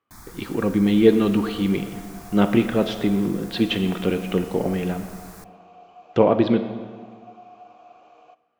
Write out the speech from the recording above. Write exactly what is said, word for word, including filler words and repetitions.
ich urobíme jednoduchými, napríklad s tým cvičením, ktoré tu toľko omieľam. To, aby sme